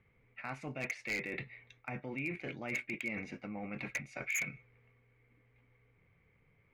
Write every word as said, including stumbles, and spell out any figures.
Hasselbeck stated, "I believe that life begins at the moment of conception".